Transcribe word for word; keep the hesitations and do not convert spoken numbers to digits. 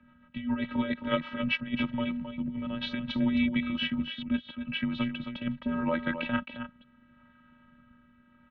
Do you recollect that French maid of mine, my woman I sent away because she was split and she was out of temper like a cat?